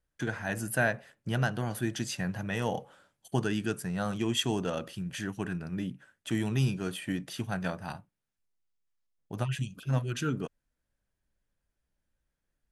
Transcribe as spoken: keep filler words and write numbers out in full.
这个孩子在年满多少岁之前，他没有获得一个怎样优秀的品质或者能力，就用另一个去替换掉他。我当时有看到过这个。